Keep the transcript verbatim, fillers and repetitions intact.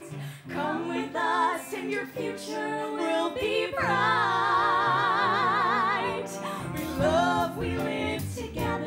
Come with us and your future will be bright. We love, we live together.